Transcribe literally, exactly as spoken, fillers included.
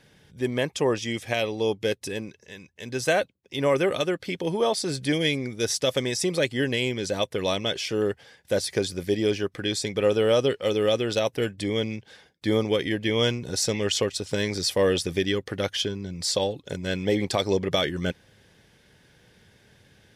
the mentors you've had a little bit, and, and, and does that, you know, are there other people, who else is doing this stuff? I mean, it seems like your name is out there. I'm not sure if that's because of the videos you're producing, but are there other, are there others out there doing, doing what you're doing, uh, similar sorts of things as far as the video production and SALT? And then maybe you can talk a little bit about your mentor.